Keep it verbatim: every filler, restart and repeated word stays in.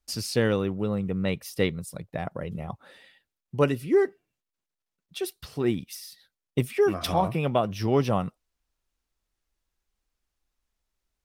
necessarily willing to make statements like that right now. But if you're just please, if you're uh-huh. talking about Georgia on